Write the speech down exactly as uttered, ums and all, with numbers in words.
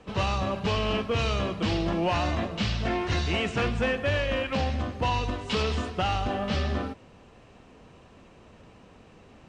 Babă de drua, i să-ți de nu pot să sta.